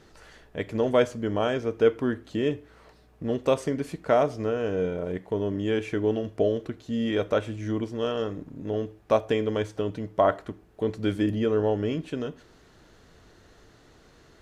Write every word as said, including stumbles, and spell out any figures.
é que não vai subir mais, até porque não está sendo eficaz, né? A economia chegou num ponto que a taxa de juros não é, não está tendo mais tanto impacto quanto deveria normalmente, né?